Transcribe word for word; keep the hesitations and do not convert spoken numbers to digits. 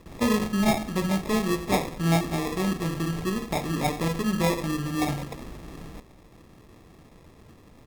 So net, the method reflects net element agency that we are getting there in the net.